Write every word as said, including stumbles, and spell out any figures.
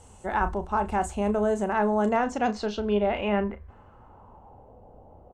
your Apple Podcast handle is, and I will announce it on social media and